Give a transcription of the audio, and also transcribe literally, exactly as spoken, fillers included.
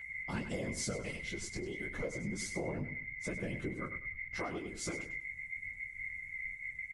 I am so anxious to meet your cousin, Miss Thorne, said Vancouver, trying to be eccentric.